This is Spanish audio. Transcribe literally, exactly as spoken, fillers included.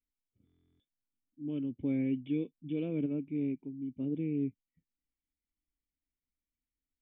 Bueno, pues yo, yo la verdad que con mi padre